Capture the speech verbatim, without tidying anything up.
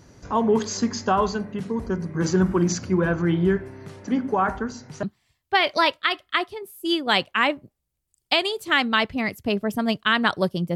Almost six thousand people that the Brazilian police kill every year. Three quarters. But like, I, I can see like I've, anytime my parents pay for something, I'm not looking to